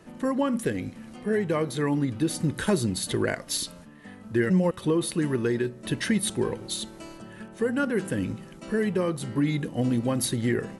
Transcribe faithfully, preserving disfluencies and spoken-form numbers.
For one thing, prairie dogs are only distant cousins to rats. They're more closely related to tree squirrels. For another thing, prairie dogs breed only once a year.